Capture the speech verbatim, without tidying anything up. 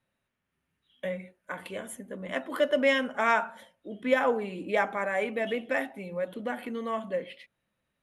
É, aqui é assim também. É porque também a, a- o Piauí e a Paraíba é bem pertinho, é tudo aqui no Nordeste.